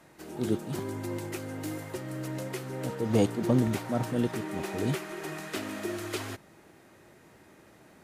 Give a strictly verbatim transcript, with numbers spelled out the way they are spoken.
ಈ ರೀತಿ. ಮತ್ತು ಬ್ಯಾಕಿಗೆ ಬಂದು ಬುಕ್ ಮಾರ್ಕ್ನಲ್ಲಿ ಕ್ಲಿಕ್ ಮಾಡ್ಕೊಳ್ಳಿ.